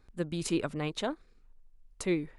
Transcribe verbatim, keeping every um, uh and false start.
the beauty of nature. Two,